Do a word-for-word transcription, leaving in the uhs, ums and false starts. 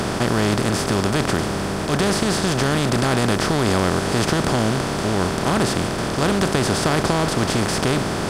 raid and steal the victory. Odysseus' journey did not end at Troy, however. His trip home, or Odyssey, led him to face a Cyclops, which he escaped